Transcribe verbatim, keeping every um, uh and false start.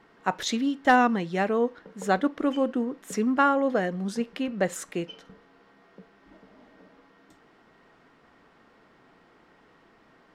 a přivítáme jaro za doprovodu cymbálové muziky Beskyd.